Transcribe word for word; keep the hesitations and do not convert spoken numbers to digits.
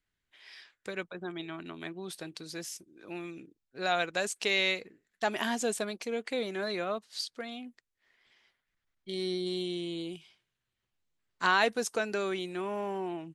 pero pues a mí no, no me gusta. Entonces, um, la verdad es que también, ah, ¿sabes? También creo que vino de Offspring y, ay, pues cuando vino.